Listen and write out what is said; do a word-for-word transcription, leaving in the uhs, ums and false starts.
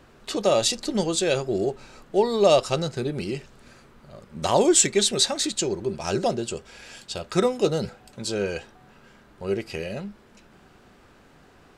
또다시 또 노제하고 올라가는 흐름이 나올 수 있겠습니까? 상식적으로 그 말도 안 되죠. 자, 그런 거는 이제 뭐 이렇게